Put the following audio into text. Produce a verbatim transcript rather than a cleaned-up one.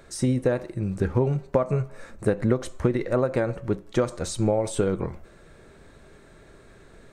See that in the home button that looks pretty elegant with just a small circle.